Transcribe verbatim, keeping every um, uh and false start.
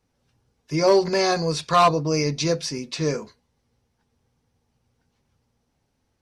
The old man was probably a gypsy, too.